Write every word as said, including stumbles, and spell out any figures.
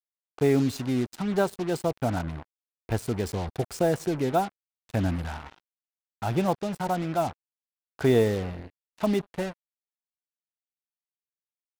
그의 음식이 창자 속에서 변하며 뱃속에서 독사의 쓸개가 되느니라. 악인은 어떤 사람인가? 그의 혀 밑에